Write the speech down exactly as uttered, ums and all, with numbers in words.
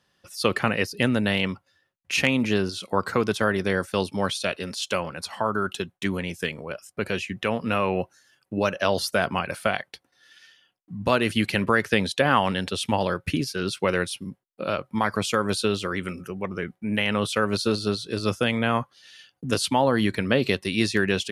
So kind of it's in the name, changes or code that's already there feels more set in stone. It's harder to do anything with because you don't know what else that might affect. But if you can break things down into smaller pieces, whether it's uh, microservices or even what are the nano services is, is a thing now, the smaller you can make it, the easier it is to